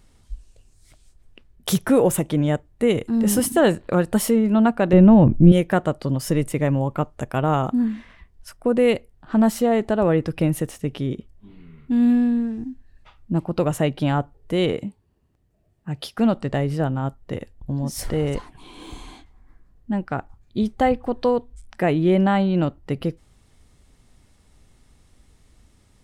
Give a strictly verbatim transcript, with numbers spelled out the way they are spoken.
聞くを先にやって、うん、でそしたら私の中での見え方とのすれ違いも分かったから、うん、そこで話し合えたら割と建設的なことが最近あって、あ、聞くのって大事だなって思って、ね、なんか言いたいことが言えないのって結構